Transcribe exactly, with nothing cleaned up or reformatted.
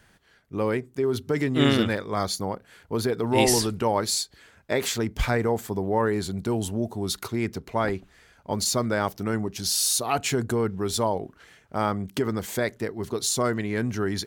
Louis. There was bigger news mm. in that last night, was that the roll yes. of the dice actually paid off for the Warriors, and Dills Walker was cleared to play on Sunday afternoon, which is such a good result, um, given the fact that we've got so many injuries